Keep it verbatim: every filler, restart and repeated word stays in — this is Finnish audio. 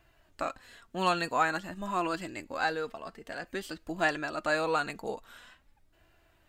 Mutta mulla on niinku aina se, että mä haluaisin niinku älyvalot itselle, että pystyt puhelimella tai jollain niinku